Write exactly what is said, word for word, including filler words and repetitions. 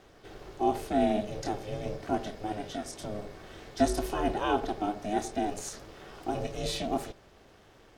of uh, interviewing project managers to just to find out about their stance on the issue of